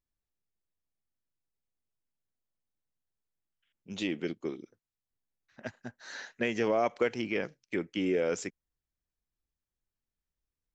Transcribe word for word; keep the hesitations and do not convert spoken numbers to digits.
जी बिल्कुल। नहीं, जवाब आपका ठीक है, क्योंकि